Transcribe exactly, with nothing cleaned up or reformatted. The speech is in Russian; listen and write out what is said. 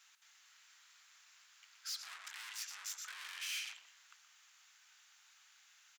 Смотреть настоящий.